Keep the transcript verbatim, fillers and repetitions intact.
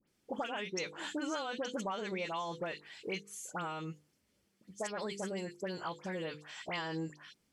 what I do. So it doesn't bother me at all, but it's um, definitely something that's been an alternative. And